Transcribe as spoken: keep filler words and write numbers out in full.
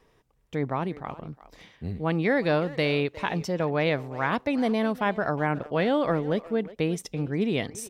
Lewy body problem. Mm. One year ago, they patented a way of wrapping the nanofiber around oil or liquid-based ingredients.